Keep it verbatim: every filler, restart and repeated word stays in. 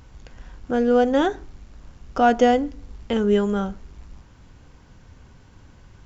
Manuela Gordon and Wilmer